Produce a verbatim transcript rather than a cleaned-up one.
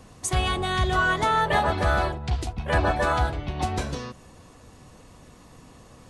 سينال على رمضان رمضان